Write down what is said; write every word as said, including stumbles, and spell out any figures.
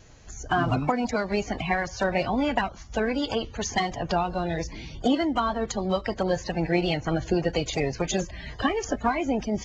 Um, mm-hmm. According to a recent Harris survey, only about thirty-eight percent of dog owners even bother to look at the list of ingredients on the food that they choose, which is kind of surprising considering